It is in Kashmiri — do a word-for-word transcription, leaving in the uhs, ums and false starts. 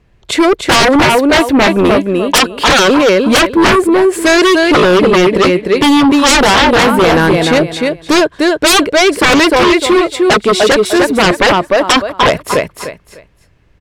Trouwens Magni, Achel, Yakmazman Sari Letre, Team Hara, Raziananche, the Big Solid Akishak's Papa, Akret.